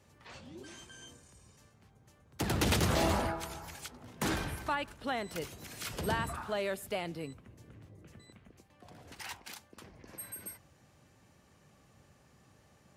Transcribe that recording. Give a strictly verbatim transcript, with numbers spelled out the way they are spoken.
Spike planted. Last player standing.